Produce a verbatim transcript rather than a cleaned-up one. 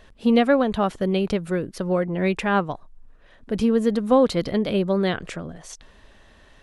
He never went off the native routes of ordinary travel, but he was a devoted and able naturalist.